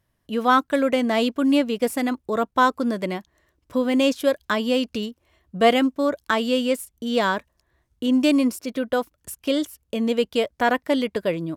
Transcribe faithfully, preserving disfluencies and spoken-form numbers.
യുവാക്കളുടെ നൈപുണ്യ വികസനം ഉറപ്പാക്കുന്നതിന് Bhubaneswar IIT, ബെരംപൂർ IISER, Indian institute of skills എന്നിവയ്ക്ക് തറക്കല്ലിട്ടു കഴിഞ്ഞു.